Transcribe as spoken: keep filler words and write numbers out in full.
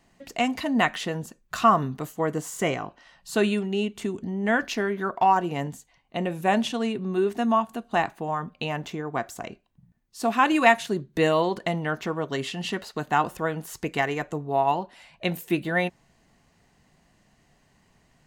and connections come before the sale. So you need to nurture your audience and eventually move them off the platform and to your website. So how do you actually build and nurture relationships without throwing spaghetti at the wall and figuring